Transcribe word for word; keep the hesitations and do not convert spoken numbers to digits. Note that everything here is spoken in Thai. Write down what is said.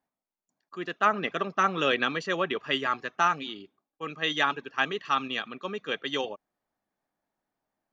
คือจะตั้งเนี่ยก็ต้องตั้งเลยนะไม่ใช่ว่าเดี๋ยวพยายามจะตั้งอีกคนพยายามแต่สุดท้ายไม่ทำเนี่ยมันก็ไม่เกิดประโยชน์